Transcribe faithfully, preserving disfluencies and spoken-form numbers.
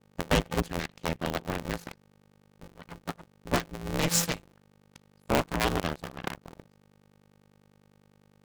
great internet cable that we're missing. We're missing four kilometers of our apples.